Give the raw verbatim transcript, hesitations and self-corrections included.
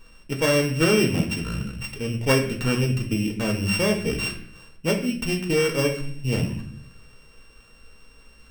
If I am very vigilant and quite determined to be unselfish, let me take care of him.